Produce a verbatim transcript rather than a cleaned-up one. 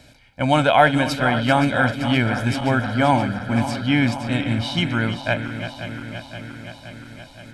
And one of the arguments for a young earth view is this word yom, when it's used in, in Hebrew, uh,